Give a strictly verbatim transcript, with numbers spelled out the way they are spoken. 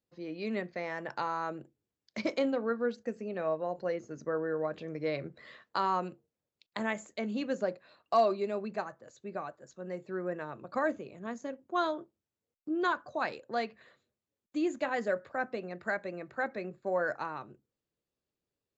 Union fan, um, in the Rivers Casino of all places where we were watching the game. Um, and I and he was like, "Oh, you know, we got this, we got this." When they threw in uh, McCarthy, and I said, "Well, not quite. Like these guys are prepping and prepping and prepping for um,